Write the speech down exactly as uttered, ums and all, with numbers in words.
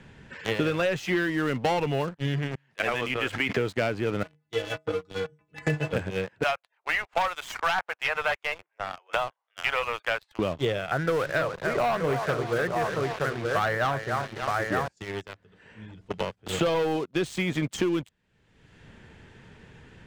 Yeah. So then last year you were in Baltimore, mm-hmm. and that then you a, just beat those guys the other night. Yeah, that felt good. Now, were you part of the scrap at the end of that game? Nah, no. You know those guys too well. Yeah, I know. Uh, we all know each other well. They just know each other well. I don't think we fired out series after the football field. So this season two and